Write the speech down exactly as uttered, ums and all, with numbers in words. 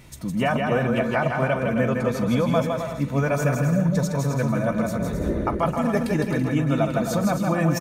Estudiar, poder viajar, poder aprender otros idiomas y poder hacer muchas cosas de manera personal. A partir de aquí, dependiendo de la persona, pueden